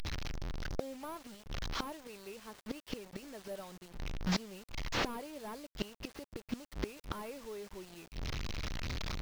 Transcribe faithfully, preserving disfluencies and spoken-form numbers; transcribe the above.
ਉਮਾ ਵੀ ਹਰ ਵੇਲੇ ਹੱਸਦੀ ਖੇਡਦੀ ਨਜ਼ਰ ਆਉਂਦੀ, ਜਿਵੇਂ ਸਾਰੇ ਰਲ ਕੇ ਕਿਸੇ ਪਿਕਨਿਕ 'ਤੇ ਆਏ ਹੋਏ ਹੋਈਏ।